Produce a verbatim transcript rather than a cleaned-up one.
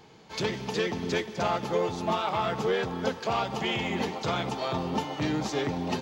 Tick, tick, tick, tock goes my heart with the clock beating time while the music